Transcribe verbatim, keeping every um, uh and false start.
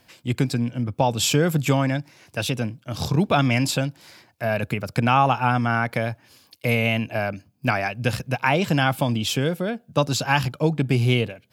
Je kunt een, een bepaalde server joinen. Daar zit een, een groep aan mensen. Uh, daar kun je wat kanalen aanmaken. En uh, nou ja, de, de eigenaar van die server, dat is eigenlijk ook de beheerder.